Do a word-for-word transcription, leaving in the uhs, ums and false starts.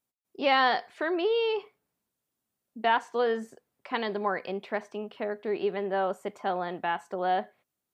Yeah, for me, Bastila is kind of the more interesting character, even though Satilla and Bastila